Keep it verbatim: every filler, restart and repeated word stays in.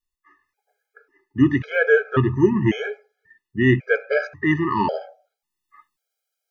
Doe de keerde dat ik woen heer, wie ik dat echt even al.